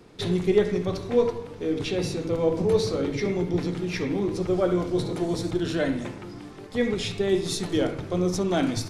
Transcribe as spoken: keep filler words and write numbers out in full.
Некорректный подход в части этого вопроса, и в чем он был заключен. Ну, задавали вопрос такого содержания. Кем вы считаете себя по национальности?